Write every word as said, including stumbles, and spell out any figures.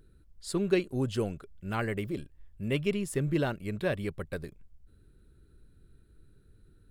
Sungai ஊஜோங் நாளடைவில் Negeri Sembilan என்று அறியப்பட்டது.